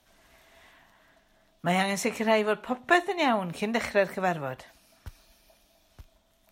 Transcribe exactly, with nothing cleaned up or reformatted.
Mae angen sicrhau fod popeth yn iawn cyn dechrau'r cyfarfod.